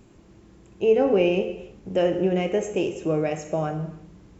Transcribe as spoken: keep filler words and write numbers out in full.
either way the United States will respond